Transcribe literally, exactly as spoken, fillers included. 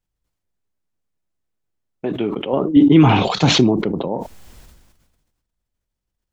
え、どういうこと？い今の子たちもってこと？